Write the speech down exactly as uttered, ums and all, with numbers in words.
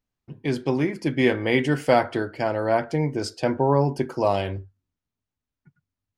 is believed to be a major factor counteracting this temporal decline.